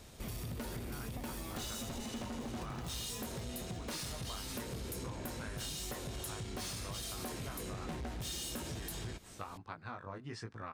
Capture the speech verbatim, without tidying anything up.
สามพันห้าร้อยยี่สิบราย